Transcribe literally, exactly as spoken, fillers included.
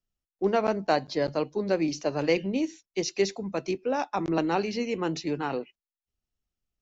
Un avantatge del punt de vista de Leibniz és que és compatible amb l'anàlisi dimensional.